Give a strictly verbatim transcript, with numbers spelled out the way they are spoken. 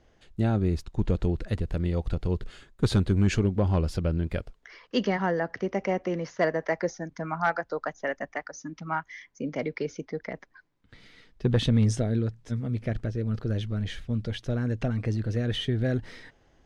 nyelvészt, kutatót, egyetemi oktatót. Köszöntünk műsorukban, hallasz-e bennünket? Igen, hallak titeket, én is szeretettel köszöntöm a hallgatókat, szeretettel köszöntöm az interjúkészítőket. Több esemény zajlott, ami Kárpátalja vonatkozásban is fontos talán, de talán kezdjük az elsővel.